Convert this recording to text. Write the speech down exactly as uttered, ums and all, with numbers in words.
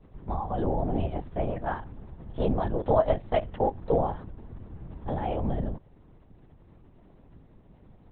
หมอก็รู้ว่ามันมีเอฟเฟกต์อะกินมาดูตัวเอฟเฟกต์ทุกตัวอะไรก็ไม่รู้